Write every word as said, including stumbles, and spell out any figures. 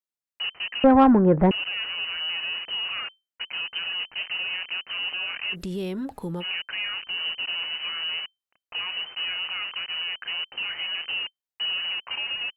wa mũng'ethanĩro D M kuma